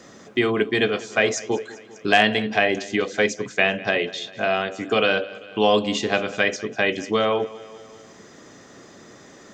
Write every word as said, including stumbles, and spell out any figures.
build a bit of a Facebook landing page for your Facebook fan page. Uh, if you've got a blog, you should have a Facebook page as well.